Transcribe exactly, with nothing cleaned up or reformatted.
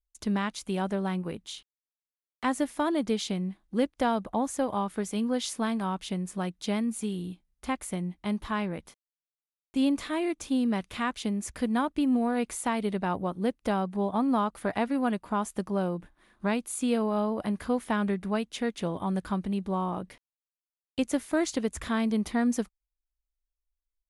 to match the other language. As a fun addition, LipDub also offers English slang options like Gen Z, Texan, and Pirate. The entire team at Captions could not be more excited about what LipDub will unlock for everyone across the globe, writes C O O and co-founder Dwight Churchill on the company blog. It's a first of its kind in terms of